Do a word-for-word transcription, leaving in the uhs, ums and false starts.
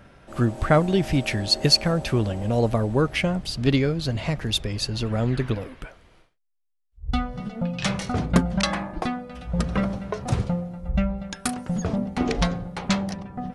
Group proudly features ISCAR tooling in all of our workshops, videos, and hackerspaces around the globe.